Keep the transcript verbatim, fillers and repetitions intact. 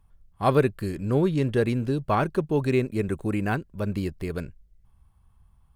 அவருக்கு நோய் என்றறிந்து பார்க்கப் போகிறேன் என்று கூறினான் வந்தியத்தேவன்.